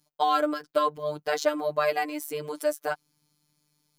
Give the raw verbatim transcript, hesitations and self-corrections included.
पोरमां तो भोंवताशा मोबायलांनी सिमूच आसता.